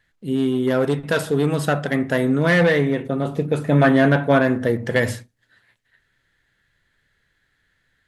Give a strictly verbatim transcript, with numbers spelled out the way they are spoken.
y ahorita subimos a treinta y nueve y el pronóstico es que mañana cuarenta y tres.